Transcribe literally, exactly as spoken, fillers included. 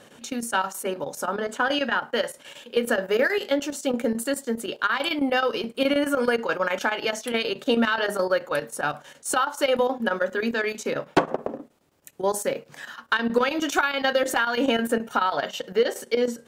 Too Soft Sable. So I'm going to tell you about this. It's a very interesting consistency. I didn't know it, it is a liquid. When I tried it yesterday, it came out as a liquid. So Soft Sable, number three thirty-two. We'll see. I'm going to try another Sally Hansen polish. This is